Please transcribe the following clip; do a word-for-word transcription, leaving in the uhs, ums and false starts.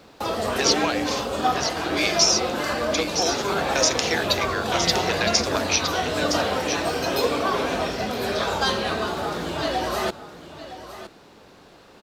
His wife, Miz Louise, took over as a caretaker until the next election.